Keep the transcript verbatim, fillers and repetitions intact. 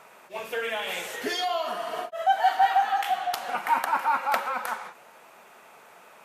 one thirty-nine eight. P R!